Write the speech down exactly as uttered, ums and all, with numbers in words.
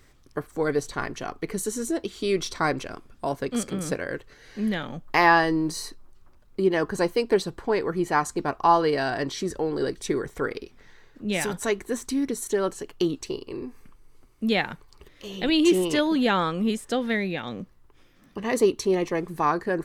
before this time jump, because this isn't a huge time jump, all things Mm-mm. considered. No. And, you know, because I think there's a point where he's asking about Alia, and she's only, like, two or three. Yeah. So it's like, this dude is still, it's like, eighteen. Yeah. eighteen. I mean, he's still young. He's still very young. When I was eighteen, I drank vodka and